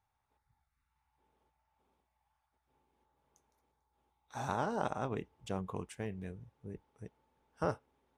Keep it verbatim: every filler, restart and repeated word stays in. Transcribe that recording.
Ah, ah oui, John Coltrane, mais oui, oui, oui. Huh.